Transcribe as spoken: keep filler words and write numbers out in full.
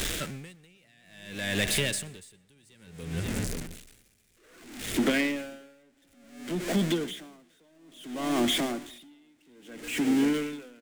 mené à la, la création de ce deuxième album-là? Ben, euh, beaucoup de chansons, souvent en chantier, que j'accumule